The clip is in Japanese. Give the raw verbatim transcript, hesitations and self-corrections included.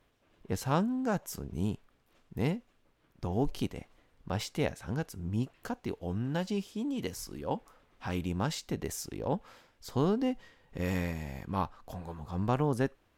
やさんがつにね、同期で、ましてやさんがつみっかっていう同じ日にですよ、入りましてですよ。それで、えー、まあ今後も頑張ろうぜっ